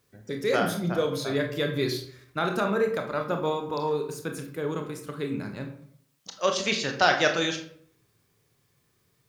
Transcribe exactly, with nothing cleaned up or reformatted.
To i to jak Tak, brzmi tak, dobrze, tak. jak jak wiesz, no ale to Ameryka, prawda, bo bo specyfika Europy jest trochę inna, nie? Oczywiście, tak, ja to już